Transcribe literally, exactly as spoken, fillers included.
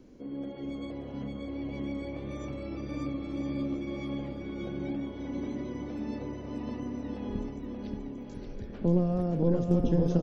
Hola, buenas noches.